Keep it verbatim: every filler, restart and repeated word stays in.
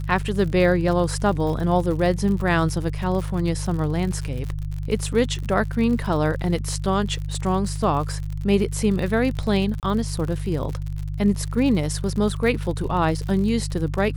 After the bare yellow stubble and all the reds and browns of a California summer landscape, its rich dark green color and its staunch, strong stalks made it seem a very plain, honest sort of field, and its greenness was most grateful to eyes unused to the bright